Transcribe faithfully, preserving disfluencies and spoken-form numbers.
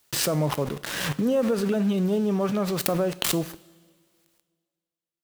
z samochodu. Nie, bezwzględnie nie, nie można zostawiać psów